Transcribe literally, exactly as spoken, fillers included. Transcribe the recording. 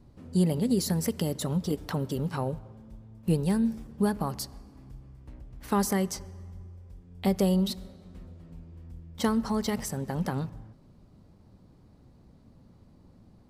二零一二信息嘅總結同檢討。原因 Webbot、Farsight、Ed Dames、John Paul Jackson 等等。